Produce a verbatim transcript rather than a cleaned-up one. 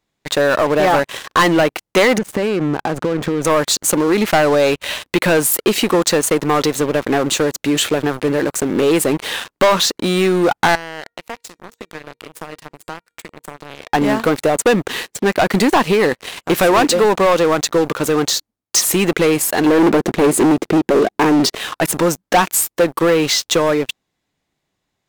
or, or whatever, yeah. and like they're the same as going to a resort somewhere really far away, because if you go to, say, the Maldives or whatever, now I'm sure it's beautiful, I've never been there, it looks amazing, but you are effectively, most people are like inside having spa treatments all day and yeah. going for the odd swim, so I'm like, I can do that here. Absolutely. If I want to go abroad, I want to go because I want to to see the place and learn about the place and meet the people, and I suppose that's the great joy of